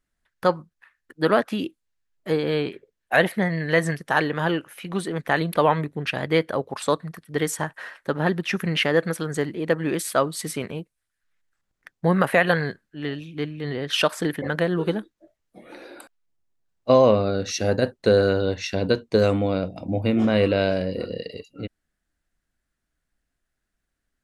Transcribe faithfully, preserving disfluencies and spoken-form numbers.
طب دلوقتي آه، عرفنا ان لازم تتعلم. هل في جزء من التعليم طبعا بيكون شهادات او كورسات انت تدرسها؟ طب هل بتشوف ان شهادات مثلا زي الاي دبليو اس او السي سي ان اي مهمة فعلا لل- لل- للشخص اللي في المجال وكده؟ اه الشهادات آه، الشهادات آه، م- مهمة إلى